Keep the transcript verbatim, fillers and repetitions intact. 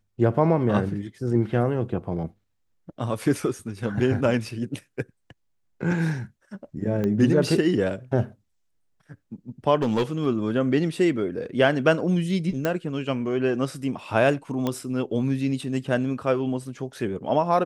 Yapamam yani. Afiyet, Müziksiz imkanı yok, yapamam. afiyet olsun hocam. Benim de aynı şekilde. Yani Benim güzel pe... şey ya. Heh, Pardon, lafını böldüm hocam. Benim şey böyle. Yani ben o müziği dinlerken hocam böyle nasıl diyeyim hayal kurmasını, o müziğin içinde kendimin kaybolmasını çok seviyorum. Ama